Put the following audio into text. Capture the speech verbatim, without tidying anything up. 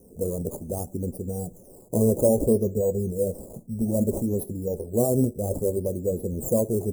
their embassy documents and that. And it's also the building if the embassy was to be overrun, that's where everybody goes in the shelters.